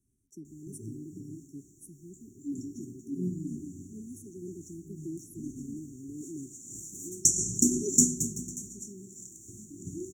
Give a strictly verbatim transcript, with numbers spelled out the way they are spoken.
चौवालीस करोड़ गांव की सहायता अभियान चलाते हैं। यहाँ से जान बचाकर देश को निकालने वाले